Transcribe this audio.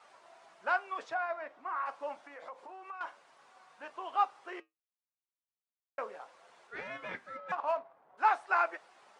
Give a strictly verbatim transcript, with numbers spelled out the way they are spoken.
لن نشارك معكم في حكومة لتغطي هم لسنا